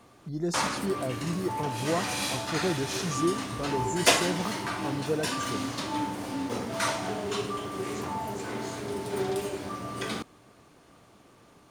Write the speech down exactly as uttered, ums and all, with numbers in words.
Il est situé à Villiers-en-Bois, en forêt de Chizé, dans les Deux-Sèvres, en Nouvelle-Aquitaine.